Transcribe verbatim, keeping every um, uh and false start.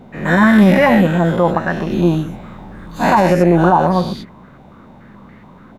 ไม่ก็ยังเห็นทำตัวปกติดีใครจะไปรู้หรอกว่าเขา